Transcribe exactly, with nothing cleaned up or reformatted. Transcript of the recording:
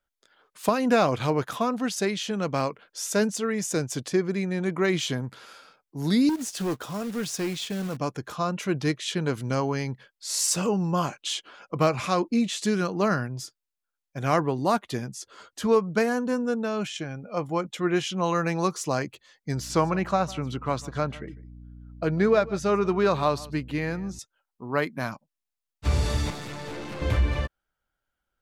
Find out how a conversation about sensory sensitivity and integration leads to a conversation about the contradiction of knowing so much about how each student learns and our reluctance to abandon the notion of what traditional learning looks like in so many classrooms across the country. A new episode of The Wheelhouse begins right now.